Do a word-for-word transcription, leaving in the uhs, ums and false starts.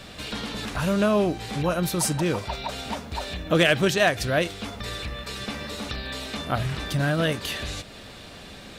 I don't know what I'm supposed to do. Okay, I push X, right? Alright, can I like...